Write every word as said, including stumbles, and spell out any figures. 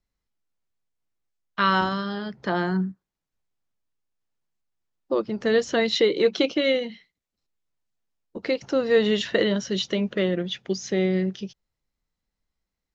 Ah, tá. Pô, que interessante. E o que que, o que que tu viu de diferença de tempero? Tipo, você, que,